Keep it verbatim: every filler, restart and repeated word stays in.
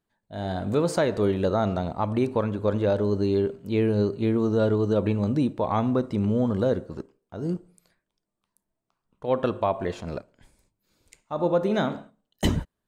விவசாய தொழிலில் தான் இருந்தாங்க. அப்படியே குறைஞ்சி குறைஞ்சி அறுபது எழு எழுபது அறுபது அப்படின்னு வந்து இப்போ ஐம்பத்தி மூணில் இருக்குது அது டோட்டல் பாப்புலேஷனில். அப்போ பார்த்திங்கன்னா